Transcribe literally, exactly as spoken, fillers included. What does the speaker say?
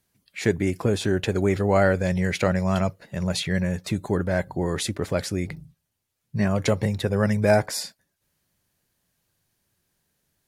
should be closer to the waiver wire than your starting lineup unless you're in a two quarterback or super flex league. Now jumping to the running backs.